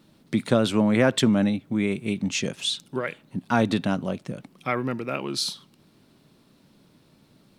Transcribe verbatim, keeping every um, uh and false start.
because when we had too many, we ate, ate in shifts. Right. And I did not like that. I remember that was